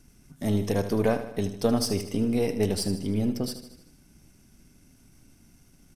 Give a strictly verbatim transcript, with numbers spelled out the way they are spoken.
En literatura, el tono se distingue de los sentimientos